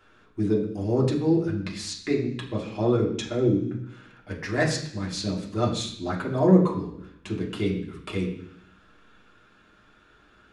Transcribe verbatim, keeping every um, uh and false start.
with an audible and distinct but hollow tone, addressed myself thus like an oracle to the king of King.